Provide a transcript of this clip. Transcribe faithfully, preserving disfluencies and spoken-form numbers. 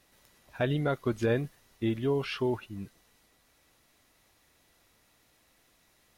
Halima Kotzen et Liu Shaoyin.